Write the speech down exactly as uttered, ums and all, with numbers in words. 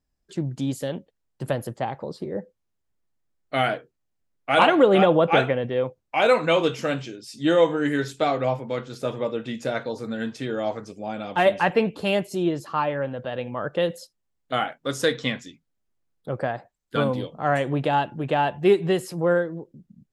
two decent defensive tackles here. All right. I don't, I don't really know I, what they're going to do. I don't know the trenches. You're over here spouting off a bunch of stuff about their D tackles and their interior offensive line options. I, I think Kancey is higher in the betting markets. All right, let's take Kancey. Okay. Done Boom. Deal. All right, we got we got this. We're